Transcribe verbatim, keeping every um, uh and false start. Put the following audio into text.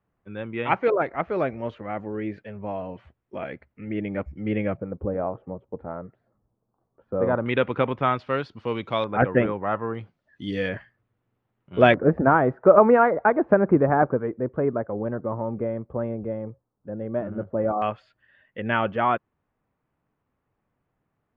in the N B A? I feel like I feel like most rivalries involve like meeting up meeting up in the playoffs multiple times. So they got to meet up a couple times first before we call it like I a think, real rivalry. Yeah, mm. like it's nice. I mean, I, I guess technically they have because they, they played like a winner go home game, playing game. Then they met mm-hmm. in the playoffs, and now Ja